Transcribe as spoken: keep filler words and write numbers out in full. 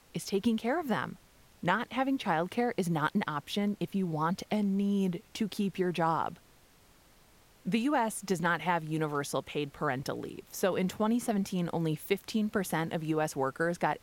is taking care of them. Not having childcare is not an option if you want and need to keep your job. The U S does not have universal paid parental leave, so in twenty seventeen, only fifteen percent of U S workers got